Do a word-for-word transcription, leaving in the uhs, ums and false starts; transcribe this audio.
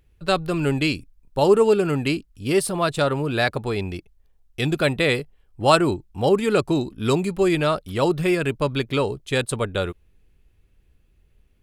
శతాబ్దం నుండి పౌరవుల నుండి ఏ సమాచారమూ లేకపోయింది, ఎందుకంటే వారు మౌర్యులకు లొంగిపోయిన యౌధేయ రిపబ్లిక్లో చేర్చబడ్డారు.